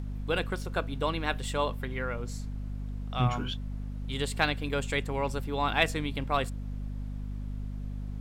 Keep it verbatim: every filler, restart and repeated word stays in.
win a Crystal Cup, you don't even have to show up for Euros. Um, Interesting. You just kind of can go straight to Worlds if you want. I assume you can probably